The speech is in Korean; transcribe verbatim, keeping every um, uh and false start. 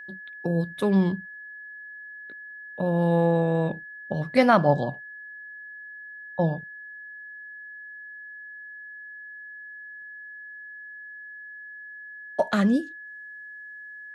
어, 좀, 어, 어, 꽤나 먹어. 어, 어, 아니?